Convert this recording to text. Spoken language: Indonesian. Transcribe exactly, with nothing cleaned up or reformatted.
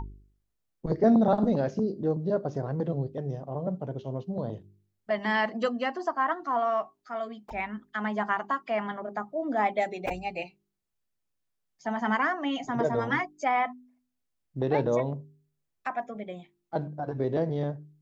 Weekend rame nggak sih? Jogja pasti rame dong weekend ya. Orang kan pada ke sono semua ya. Benar, Jogja tuh sekarang kalau kalau weekend sama Jakarta kayak menurut aku nggak ada bedanya deh. Sama-sama rame, Beda sama-sama dong. macet. Beda Macet, dong. apa tuh bedanya? Ad- ada bedanya.